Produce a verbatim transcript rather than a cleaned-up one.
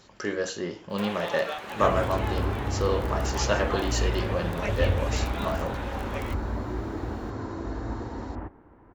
previously, only my dad, but my mum didn't, so my sister happily said it when my dad was not home.